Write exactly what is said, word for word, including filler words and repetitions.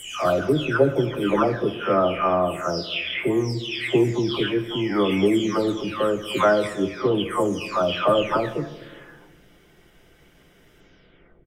Uh, this is what they like to uh, uh, change, changing position, you know, maybe going from first to last, you're still from uh, chiropractic.